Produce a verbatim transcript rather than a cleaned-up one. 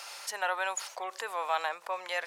Si na rovinu v kultivovaném poměrně